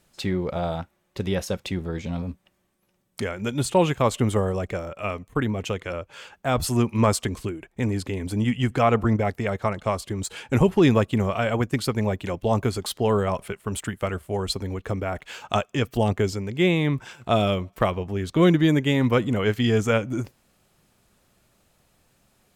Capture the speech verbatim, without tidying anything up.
to uh to the S F two version of them. Yeah, and the nostalgia costumes are like a, a pretty much like a absolute must include in these games, and you you've got to bring back the iconic costumes, and hopefully, like you know, I, I would think something like you know Blanca's Explorer outfit from Street Fighter four or something would come back uh, if Blanca's in the game. Uh, probably is going to be in the game, but you know if he is, uh,